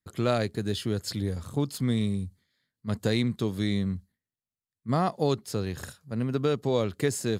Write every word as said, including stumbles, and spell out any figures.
חקלאי כדי שהוא יצליח, חוץ ממטעים טובים, מה עוד צריך? ואני מדבר פה על כסף,